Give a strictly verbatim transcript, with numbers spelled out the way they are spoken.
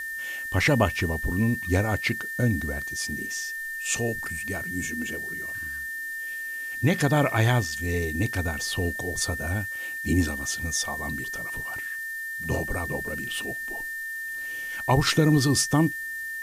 Paşabahçe vapurunun yarı açık ön güvertesindeyiz. Soğuk rüzgar yüzümüze vuruyor. Ne kadar ayaz ve ne kadar soğuk olsa da deniz havasının sağlam bir tarafı var. Dobra dobra bir soğuk bu. Avuçlarımızı ısıtan